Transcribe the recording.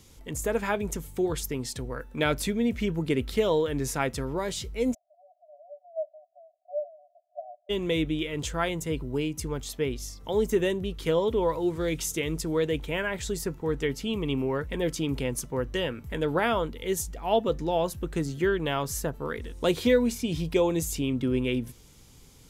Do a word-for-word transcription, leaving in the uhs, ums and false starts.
instead of having to force things to work. Now, too many people get a kill and decide to rush in maybe and try and take way too much space, only to then be killed or overextend to where they can't actually support their team anymore and their team can't support them, and the round is all but lost because you're now separated. Like here we see Hiko and his team doing a